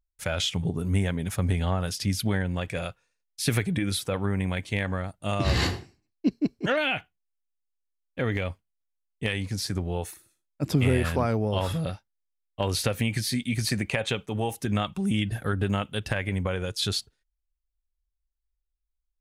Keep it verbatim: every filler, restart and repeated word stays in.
fashionable than me. I mean, if I'm being honest, he's wearing like a, see if I can do this without ruining my camera. Um, there we go. Yeah, you can see the wolf. That's a very fly wolf. All the, all the stuff, and you can see you can see the ketchup. The wolf did not bleed or did not attack anybody. That's just